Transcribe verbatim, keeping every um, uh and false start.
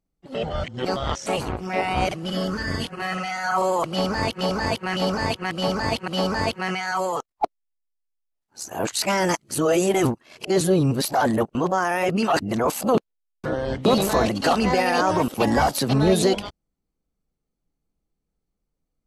You say red, me like my meow, me like me like me like me like me like my meow. Sarskana, Zoedo, is doing the start of mobile, be like the food. Good for the Gummy Bear album with lots of music.